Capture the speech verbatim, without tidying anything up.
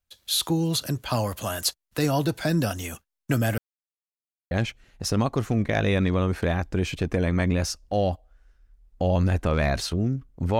schools, and power plants, they all depend on you, no matter. Ezt akkor fogunk elérni valamiféle áttörés, hogyha tényleg meg lesz a, a metaversum, vagy